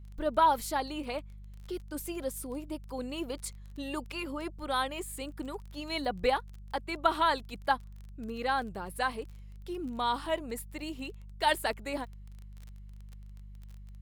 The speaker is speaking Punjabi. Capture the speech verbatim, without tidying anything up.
ਪ੍ਰਭਾਵਸ਼ਾਲੀ ਹੈ ਕੀ ਤੁਸੀਂ ਰਸੋਈ ਦੇ ਕੋਨੇ ਵਿੱਚ ਲੁਕੇ ਹੋਏ ਪੁਰਾਣੇ ਸਿੰਕ ਨੂੰ ਕਿਵੇਂ ਲੱਭਿਆ ਅਤੇ ਬਹਾਲ ਕੀਤਾ। ਮੇਰਾ ਅੰਦਾਜ਼ਾ ਹੈ ਕੀ ਮਾਹਰ ਮਿਸਤਰੀ ਹੀ ਕਰ ਸਕਦੇ ਹਨ।